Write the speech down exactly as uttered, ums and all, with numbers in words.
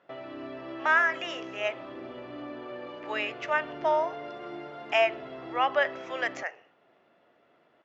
Ma Li Lian, Boey Chuan Poh, and Robert Fullerton.